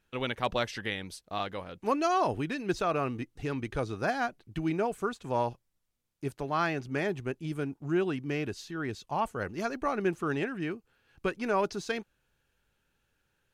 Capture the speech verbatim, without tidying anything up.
to win a couple extra games. Uh, go ahead. Well, no, we didn't miss out on him because of that. Do we know, first of all, if the Lions management even really made a serious offer at him? Yeah, they brought him in for an interview, but, you know, it's the same.